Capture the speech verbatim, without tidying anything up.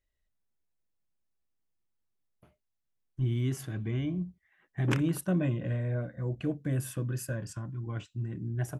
E isso é bem, é bem isso também. É, é o que eu penso sobre série, sabe? Eu gosto ne- nessa